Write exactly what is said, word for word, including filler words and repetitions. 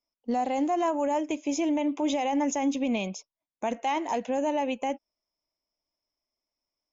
La renda laboral difícilment pujarà en els anys vinents; per tant, el preu de l'habitatge